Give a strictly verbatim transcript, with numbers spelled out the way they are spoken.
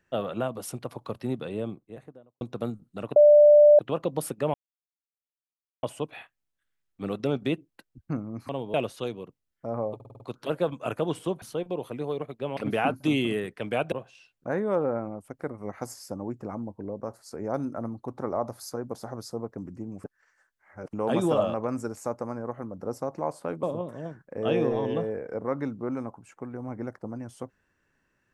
آه، لأ، بس أنت فكّرتني بأيام يا أخي ده أنا كنت بن ده أنا كنت كنت باركب باص الجامعة الصبح من قدّام البيت وأنا بابقى على السايبر، اه. كنت باركب أركبه الصبح السايبر واخلّيه هو يروح الجامعة، كان بيعدّي كان بيعدّي ما يروحش. ايوه انا فاكر حاسس ثانويتي العامه كلها ضاعت في السايبر، يعني انا من كتر القعده في السايبر صاحب السايبر كان بيديني مفتاح، اللي هو مثلا انا أيوه، بنزل الساعه تمانية اروح المدرسه اطلع على آه، السايبر. آه، آه، أيوه، آه والله. إيه الراجل بيقول لي انا كنت مش كل يوم هاجي لك تمانية الصبح،